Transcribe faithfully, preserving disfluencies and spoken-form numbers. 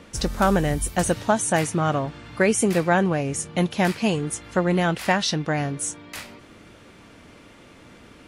to prominence as a plus-size model, gracing the runways and campaigns for renowned fashion brands.